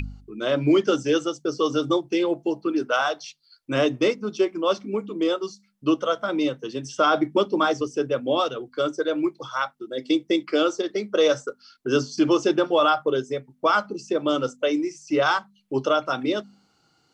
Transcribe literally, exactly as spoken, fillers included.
né? Muitas vezes as pessoas às vezes, não têm oportunidade, né, nem do diagnóstico, muito menos do tratamento. A gente sabe, quanto mais você demora, o câncer é muito rápido, né? Quem tem câncer tem pressa. Às vezes, se você demorar, por exemplo, quatro semanas para iniciar o tratamento,